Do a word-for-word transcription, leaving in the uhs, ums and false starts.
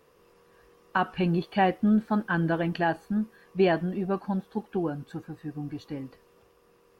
Abhängigkeiten von anderen Klassen werden über Konstruktoren zur Verfügung gestellt.